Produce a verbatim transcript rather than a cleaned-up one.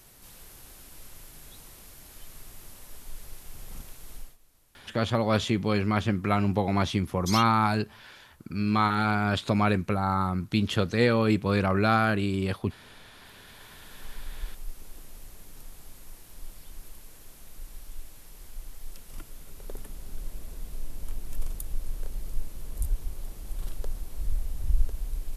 Buscas algo así, pues más en plan un poco más informal, más tomar en plan pinchoteo y poder hablar y escuchar.